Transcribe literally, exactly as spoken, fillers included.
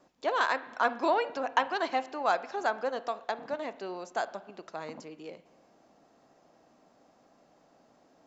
Yeah lah, I'm I'm going to I'm gonna have to what because I'm gonna talk I'm gonna have to start talking to clients already eh